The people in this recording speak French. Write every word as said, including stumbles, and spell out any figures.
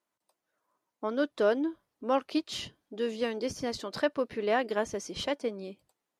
En automne, Mollkirch devient une destination très populaire grâce à ses châtaigniers.